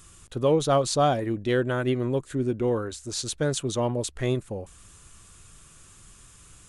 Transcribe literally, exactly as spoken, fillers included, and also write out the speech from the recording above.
To those outside who dared not even look through the doors, the suspense was almost painful.